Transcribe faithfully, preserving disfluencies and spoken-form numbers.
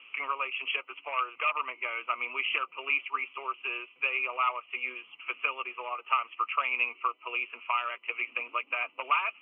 relationship as far as government goes. I mean, we share police resources. They allow us to use facilities a lot of times for training, for police and fire activities, things like that. The last